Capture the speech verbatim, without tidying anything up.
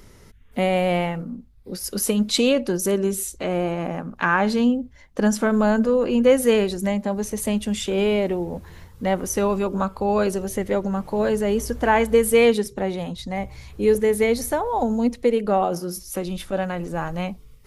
É, os, os sentidos, eles é, agem transformando em desejos, né? Então você sente um cheiro, né? Você ouve alguma coisa, você vê alguma coisa, isso traz desejos para a gente, né? E os desejos são muito perigosos se a gente for analisar, né?